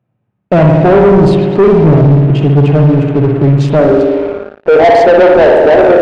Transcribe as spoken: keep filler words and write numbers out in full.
And for these food rooms, which is the term used for the freed slaves, they have several beds. One of